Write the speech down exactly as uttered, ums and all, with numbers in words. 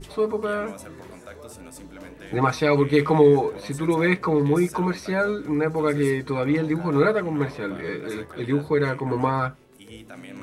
su época. No hacer por contacto, sino simplemente... Demasiado, porque es como, si tú lo ves como muy comercial, una época que todavía el dibujo no era tan comercial, el, el dibujo era como más... Y también